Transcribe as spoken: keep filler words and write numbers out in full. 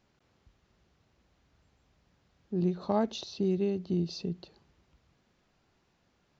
лихач серия десять